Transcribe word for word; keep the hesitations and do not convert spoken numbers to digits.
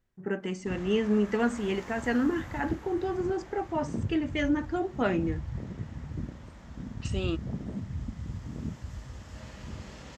protecionismo. Então, assim, ele está sendo marcado com todas as propostas que ele fez na campanha. Sim.